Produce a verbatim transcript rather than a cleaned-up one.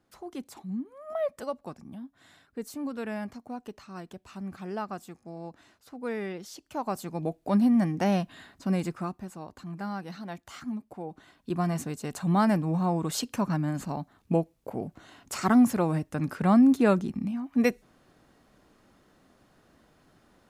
속이 정말 뜨겁거든요. 그 친구들은 타코야끼 다 이렇게 반 갈라가지고 속을 식혀가지고 먹곤 했는데 저는 이제 그 앞에서 당당하게 하나를 탁 놓고 입안에서 이제 저만의 노하우로 식혀가면서 먹고 자랑스러워했던 그런 기억이 있네요. 근데